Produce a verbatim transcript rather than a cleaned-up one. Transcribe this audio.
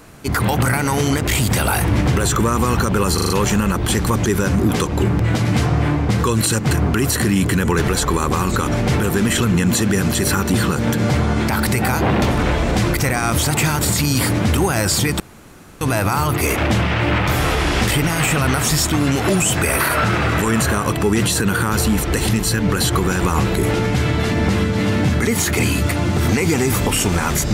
Obranou nepřítele. Blesková válka byla založena na překvapivém útoku. Koncept Blitzkrieg neboli blesková válka byl vymyšlen Němci během třicátých let. Taktika, která v začátcích druhé světové války přinášela nacistům úspěch. Vojenská odpověď se nachází v technice bleskové války. Blitzkrieg v neděli v osmnáct.